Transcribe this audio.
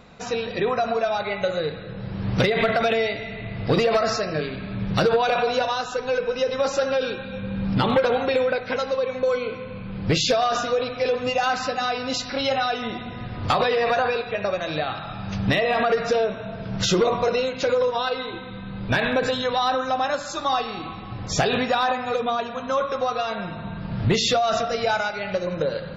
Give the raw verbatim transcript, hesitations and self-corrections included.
രൂഢമൂലമാകേണ്ടത്. പ്രിയപ്പെട്ടവരെ, പുതിയ വർഷങ്ങൾ, അതുപോലെ പുതിയ മാസങ്ങൾ, പുതിയ ദിവസങ്ങൾ നമ്മുടെ മുമ്പിലൂടെ കടന്നു വരുമ്പോൾ വിശ്വാസി ഒരിക്കലും നിരാശനായി നിഷ്ക്രിയനായി അവയെ വരവേൽക്കേണ്ടവനല്ല. നേരെ മറിച്ച് ശുഭപ്രതീക്ഷകളുമായി, നന്മ ചെയ്യുവാനുള്ള മനസ്സുമായി, സൽവിചാരങ്ങളുമായി മുന്നോട്ടു പോകാൻ വിശ്വാസി തയ്യാറാകേണ്ടതുണ്ട്.